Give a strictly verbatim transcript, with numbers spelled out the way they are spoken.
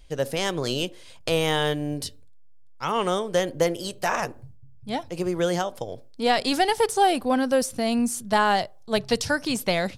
to the family, and I don't know, then then eat that. Yeah. It can be really helpful. Yeah, even if it's like one of those things that, like the turkey's there,